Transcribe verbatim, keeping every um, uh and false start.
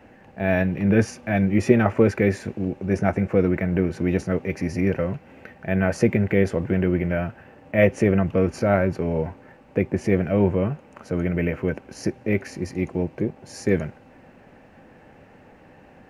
And in this, and you see in our first case, there's nothing further we can do, so we just know x is zero. And our second case, what we're going to do, we're going to add seven on both sides, or take the seven over, so we're going to be left with x is equal to seven.